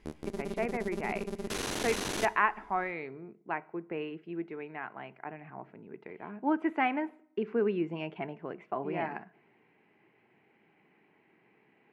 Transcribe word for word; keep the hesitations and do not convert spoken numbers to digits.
if they shave every day. So the at home, like, would be if you were doing that, like, I don't know how often you would do that. Well, it's the same as if we were using a chemical exfoliant. Yeah.